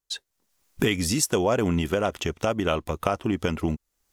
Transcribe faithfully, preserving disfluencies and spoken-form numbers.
Există oare un nivel acceptabil al păcatului pentru un